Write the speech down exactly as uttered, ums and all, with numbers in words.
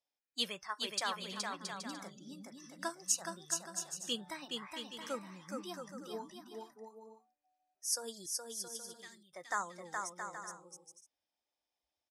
因为它会照明照明的灵刚强力强，并带来更明亮的光。所以，所以，的道路道路。